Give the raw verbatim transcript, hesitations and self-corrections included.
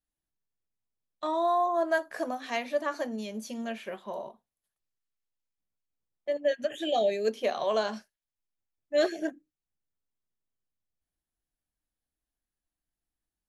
哦，那可能还是他很年轻的时候，现在都是老油条了。